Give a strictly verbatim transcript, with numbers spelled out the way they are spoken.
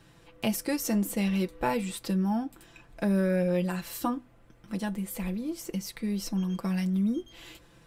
Est-ce que ce ne serait pas justement euh, la fin, on va dire, des services? Est-ce qu'ils sont là encore la nuit?